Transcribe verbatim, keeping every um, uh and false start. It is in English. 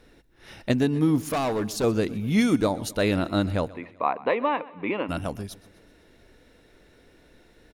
and then move forward so that you don't stay in an unhealthy spot. They might be in an unhealthy spot.